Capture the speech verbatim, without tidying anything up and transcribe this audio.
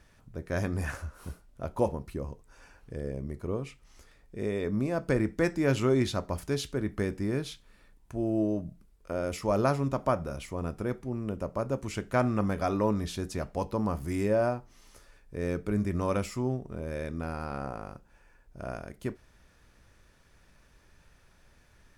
δεκαεννέα, ακόμα πιο ε, μικρός, ε, μία περιπέτεια ζωής, από αυτές τις περιπέτειες που ε, σου αλλάζουν τα πάντα, σου ανατρέπουν τα πάντα, που σε κάνουν να μεγαλώνεις έτσι απότομα, βία, ε, πριν την ώρα σου, ε, να... Ε, και